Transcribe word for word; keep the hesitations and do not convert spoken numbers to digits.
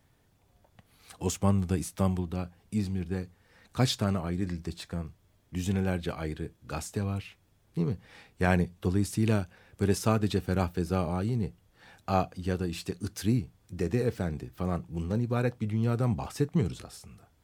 Osmanlı'da, İstanbul'da, İzmir'de kaç tane ayrı dilde çıkan düzinelerce ayrı gazete var, değil mi? Yani dolayısıyla böyle sadece Ferah Feza Ayini a, ya da işte Itri, Dede Efendi falan bundan ibaret bir dünyadan bahsetmiyoruz aslında.